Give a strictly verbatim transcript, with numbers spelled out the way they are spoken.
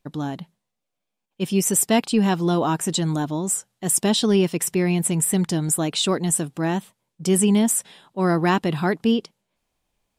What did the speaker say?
your blood. If you suspect you have low oxygen levels, especially if experiencing symptoms like shortness of breath, dizziness, or a rapid heartbeat,